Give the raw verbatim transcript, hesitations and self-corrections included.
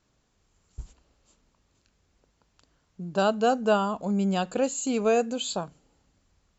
да да да у меня красивая душа